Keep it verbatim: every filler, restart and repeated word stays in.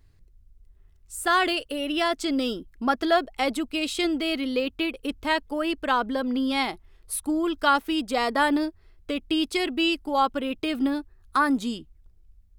साढ़े एरिया च नेईं मतलब एजूकेशन दे रिलेटिड इत्थै कोई प्राब्लम निं ऐ स्कूल काफी जैदा न ते टीचर बी कोआपरेटिव न हां जी